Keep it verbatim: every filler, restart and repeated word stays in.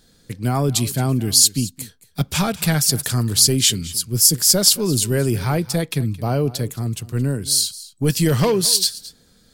Technology Founders Speak, a podcast of conversations with successful Israeli high-tech and biotech entrepreneurs. With your host,